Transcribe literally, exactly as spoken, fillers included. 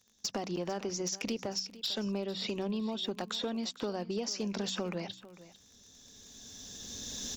Las variedades descritas son meros sinónimos o taxones todavía sin resolver.